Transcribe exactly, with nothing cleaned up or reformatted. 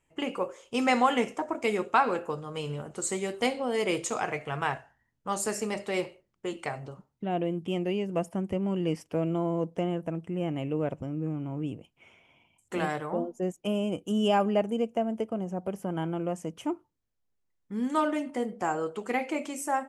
explico? Y me molesta porque yo pago el condominio, entonces yo tengo derecho a reclamar. No sé si me estoy explicando. Claro, entiendo y es bastante molesto no tener tranquilidad en el lugar donde uno vive. Claro, Entonces, eh, ¿y hablar directamente con esa persona no lo has hecho? no lo he intentado. ¿Tú crees que quizá